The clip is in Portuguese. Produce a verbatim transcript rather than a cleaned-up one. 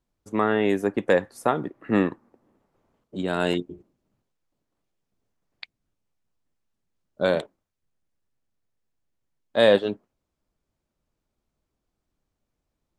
mais aqui perto, sabe? Hum. E aí, é, é, a gente,